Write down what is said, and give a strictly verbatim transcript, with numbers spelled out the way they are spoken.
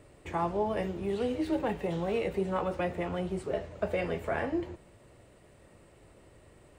travel, and usually he's with my family. If he's not with my family, he's with a family friend.